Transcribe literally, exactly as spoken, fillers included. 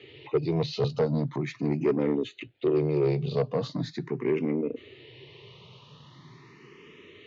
Необходимость создания прочной региональной структуры мира и безопасности по-прежнему